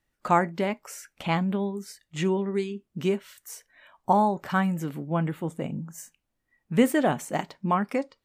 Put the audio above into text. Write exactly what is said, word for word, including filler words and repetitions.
Card decks, candles, jewelry, gifts, all kinds of wonderful things. Visit us at market